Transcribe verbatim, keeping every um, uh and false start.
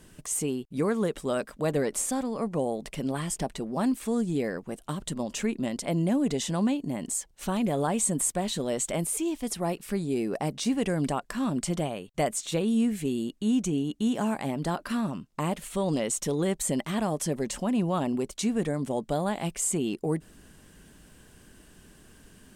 See, your lip look, whether it's subtle or bold, can last up to one full year with optimal treatment and no additional maintenance. Find a licensed specialist and see if it's right for you at Juvederm dot com today. That's J U V E D E R M dot com. Add fullness to lips in adults over twenty-one with Juvederm Volbella X C or